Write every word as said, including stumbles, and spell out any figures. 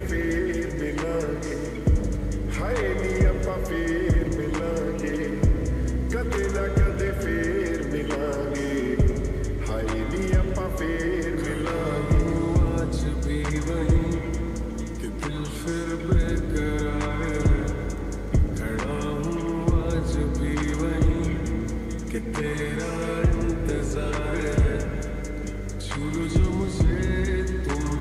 फिर मिलांगे हाय नी आपां फिर मिलांगे कदे ना कदे फिर मिलांगे हाय नी आपां फिर मिलांगे आज भी वही कि दिल फिर बेकरार है खड़ा हूँ आज भी वही कि तेरा इंतजार है छू जो मुझे तुम